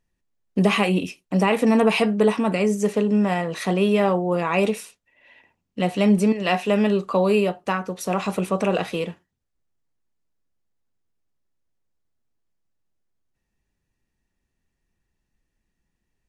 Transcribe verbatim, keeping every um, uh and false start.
ده حقيقي. انت عارف ان انا بحب لاحمد عز فيلم الخلية وعارف؟ الافلام دي من الافلام القوية بتاعته بصراحة في الفترة الاخيرة.